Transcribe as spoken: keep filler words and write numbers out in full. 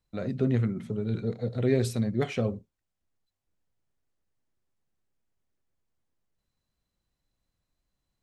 لا، ايه الدنيا في ال- في ال- الريال السنه دي وحشه قوي.